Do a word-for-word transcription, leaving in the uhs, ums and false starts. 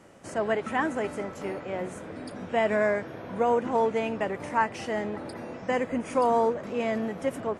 So what it translates into is better road holding, better traction, better control in difficult